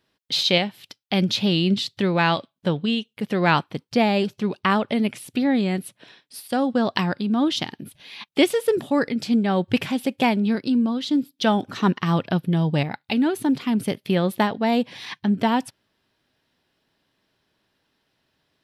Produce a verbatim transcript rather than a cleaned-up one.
shift and change throughout the week, throughout the day, throughout an experience, so will our emotions. This is important to know because, again, your emotions don't come out of nowhere. I know sometimes it feels that way, and that's